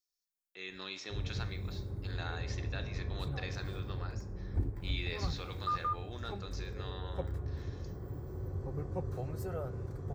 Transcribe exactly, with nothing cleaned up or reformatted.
Eh, no hice muchos amigos. En la distrital hice como tres amigos nomás. Y de eso solo conservo uno, entonces no. 법을 법 범술한